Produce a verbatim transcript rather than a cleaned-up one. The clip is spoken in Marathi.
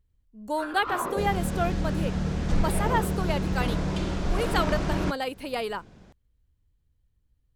गोंगाट असतो या रेस्टॉरंटमध्ये, पसारा असतो या ठिकाणी. मुळीच आवडत नाही मला इथे यायला.